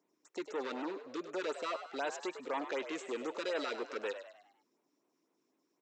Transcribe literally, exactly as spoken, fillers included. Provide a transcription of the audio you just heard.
ಅಸ್ತಿತ್ವವನ್ನು ದುಗ್ಧರಸ plastic bronchitis ಎಂದು ಕರೆಯಲಾಗುತ್ತದೆ.